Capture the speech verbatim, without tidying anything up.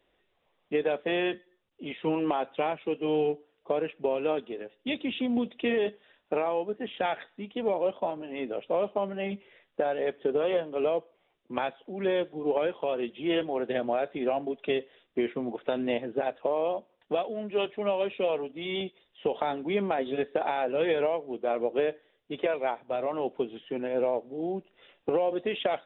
یه دفعه ایشون مطرح شد و کارش بالا گرفت. یکیش این بود که روابط شخصی که با آقای خامنه‌ای داشت. آقای خامنه‌ای در ابتدای انقلاب مسئول گروه‌های خارجی مورد حمایت ایران بود که بهشون میگفتن نهضت‌ها و اونجا چون آقای شارودی سخنگوی مجلس اعلی عراق بود، در واقع یکی از رهبران اپوزیسیون عراق بود، رابطه شخصی